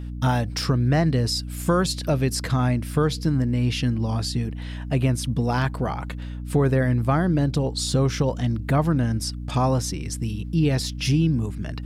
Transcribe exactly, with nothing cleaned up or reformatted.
a tremendous first of its kind, first in the nation lawsuit against BlackRock for their environmental, social, and governance policies, the E S G movement,